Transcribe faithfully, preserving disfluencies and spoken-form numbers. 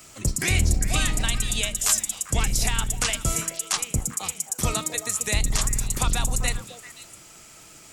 Bitch, P ninety-eight, watch how I flex it. Uh, uh, pull up if it's that, pop out with that.